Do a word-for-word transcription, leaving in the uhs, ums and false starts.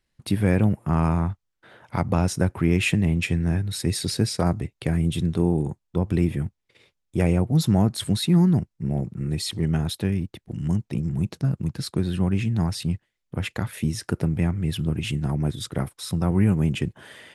tiveram a, a base da Creation Engine, né? Não sei se você sabe, que é a engine do, do Oblivion. E aí alguns mods funcionam no- nesse remaster e, tipo, mantém muito da- muitas coisas do original, assim. Eu acho que a física também é a mesma do original, mas os gráficos são da Real Engine.